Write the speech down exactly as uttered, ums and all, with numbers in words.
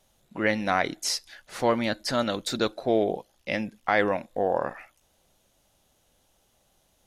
granite, forming a tunnel to the coal and iron ore.